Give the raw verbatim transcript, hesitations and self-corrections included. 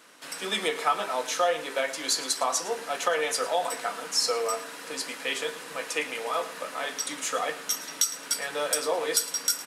If you leave me a comment, I'll try and get back to you as soon as possible. I try to answer all my comments, so uh, please be patient. It might take me a while, but I do try. And uh, as always,